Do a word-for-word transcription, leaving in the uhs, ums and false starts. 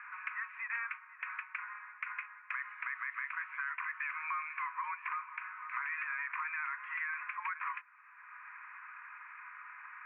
You see them? Make, make, make, make we circle them mango round up. My life anarchy and total.